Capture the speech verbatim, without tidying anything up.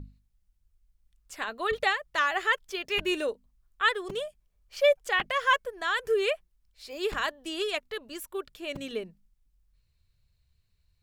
ছাগলটা তার হাত চেটে দিল আর উনি সেই চাটা হাত না ধুয়ে সেই হাত দিয়েই একটা বিস্কুট খেয়ে নিলেন।